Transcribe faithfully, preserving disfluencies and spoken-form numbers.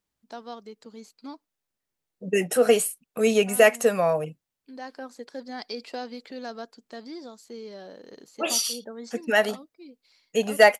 d'avoir des touristes, non? De touristes. Oui, Ah, exactement, oui. d'accord, c'est très bien. Et tu as vécu là-bas toute ta vie? Genre, c'est euh, c'est Oui, ton pays toute d'origine? ma vie. Ah, ok. Ok.